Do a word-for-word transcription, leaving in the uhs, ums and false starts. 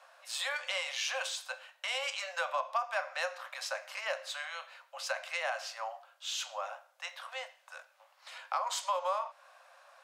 Dieu est juste et il ne va pas permettre que sa créature ou sa création soit détruite. En ce moment,